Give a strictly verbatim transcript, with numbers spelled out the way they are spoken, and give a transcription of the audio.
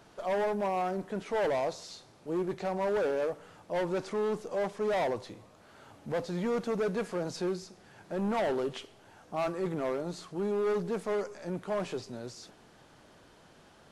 Our mind controls us. We become aware of the truth of reality. But due to the differences in knowledge and ignorance, we will differ in consciousness.